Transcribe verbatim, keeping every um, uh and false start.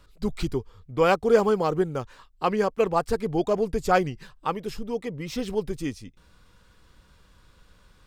দুঃখিত, দয়া করে আমায় মারবেন না। আমি আপনার বাচ্চাকে বোকা বলতে চাইনি। আমি তো শুধু ওকে বিশেষ বলতে চেয়েছি।